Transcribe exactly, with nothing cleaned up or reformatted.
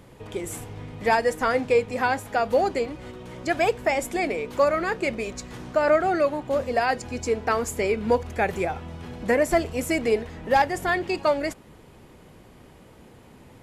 किस राजस्थान के इतिहास का वो दिन जब एक फैसले ने कोरोना के बीच करोड़ों लोगों को इलाज की चिंताओं से मुक्त कर दिया। दरअसल इसी दिन राजस्थान की कांग्रेस